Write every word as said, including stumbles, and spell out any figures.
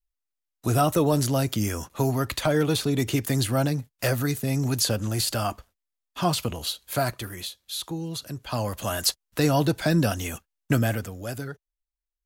Without the ones like you, who work tirelessly to keep things running, everything would suddenly stop. Hospitals, factories, schools, and power plants, they all depend on you. No matter the weather,